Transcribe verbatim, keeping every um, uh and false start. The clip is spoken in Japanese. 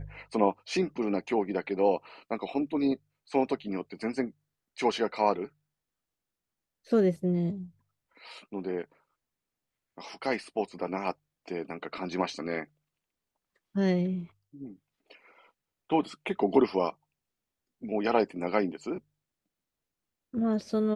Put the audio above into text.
そのシンプルな競技だけど、なんか本当にその時によって全然調子が変わるそうですね。ので、深いスポーツだなってなんか感じましたね。はい。うん、どうです結構ゴルフはもうやられて長いんですまあ、その、